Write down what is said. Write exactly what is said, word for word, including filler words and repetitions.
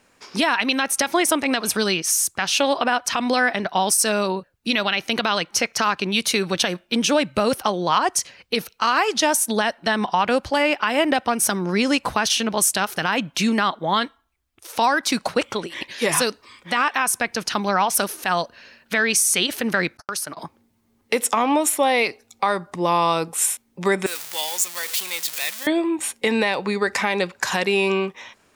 Yeah, I mean, that's definitely something that was really special about Tumblr. And also, you know, when I think about like TikTok and YouTube, which I enjoy both a lot, if I just let them autoplay, I end up on some really questionable stuff that I do not want far too quickly. Yeah. So that aspect of Tumblr also felt very safe and very personal. It's almost like our blogs were the walls of our teenage bedrooms, in that we were kind of cutting